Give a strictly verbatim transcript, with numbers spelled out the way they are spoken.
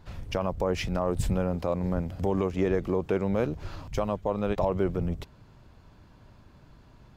Ճանապարհի շինարարությունները ընթանում են բոլոր երեք լոտերում էլ, ճանապարհները տարբեր բնույթ